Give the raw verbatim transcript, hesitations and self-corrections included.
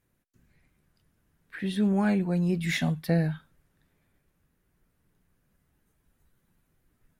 plus ou moins éloigné du chanteur.